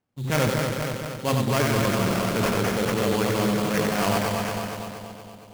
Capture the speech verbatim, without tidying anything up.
kind of, well, I'm glad